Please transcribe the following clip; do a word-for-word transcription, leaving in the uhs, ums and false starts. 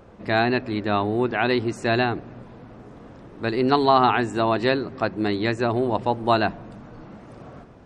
كانت لداود عليه السلام، بل إن الله عز وجل قد ميزه وفضله